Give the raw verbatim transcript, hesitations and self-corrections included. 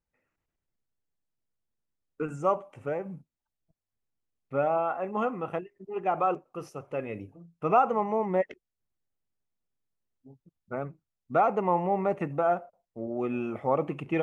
بالظبط فاهم. فالمهم خلينا نرجع بقى للقصه التانيه دي. فبعد ما امهم ماتت، فاهم، بعد ما امهم ماتت بقى والحوارات الكتيره